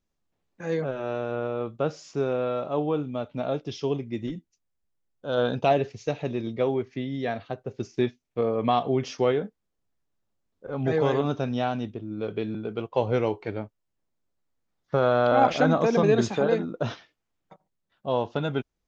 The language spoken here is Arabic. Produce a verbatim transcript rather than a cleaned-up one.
ايوه. آه بس آه اول ما اتنقلت الشغل الجديد، آه انت عارف الساحل الجو فيه يعني حتى في الصيف آه معقول شوية، آه، ايوه ايوه. مقارنة يعني بال بال بالقاهرة وكده. اه عشان فانا بتقال اصلا مدينه ساحليه. بالفعل اه فانا